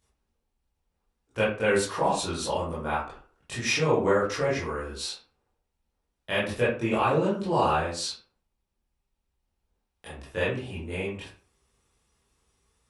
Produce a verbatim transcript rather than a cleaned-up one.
that there's crosses on the map to show where treasure is, and that the island lies. And then he named